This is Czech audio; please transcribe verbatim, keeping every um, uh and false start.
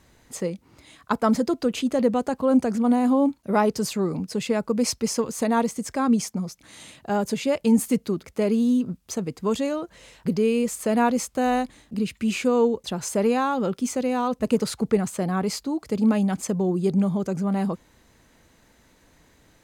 A tam se to točí ta debata kolem takzvaného writer's room, což je jakoby spiso- scenaristická místnost, což je institut, který se vytvořil, kdy scenaristé, když píšou třeba seriál, velký seriál, tak je to skupina scenaristů, který mají nad sebou jednoho takzvaného